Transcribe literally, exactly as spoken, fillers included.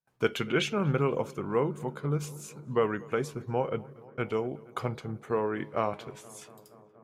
The traditional middle-of-the-road vocalists were replaced with more adult contemporary artists.